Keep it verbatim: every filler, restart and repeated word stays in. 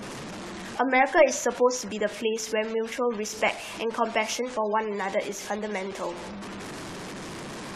America is supposed to be the place where mutual respect and compassion for one another is fundamental.